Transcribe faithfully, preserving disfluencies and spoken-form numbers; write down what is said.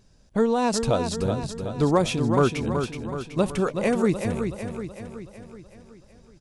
Her last husband, the Russian merchant, left her everything.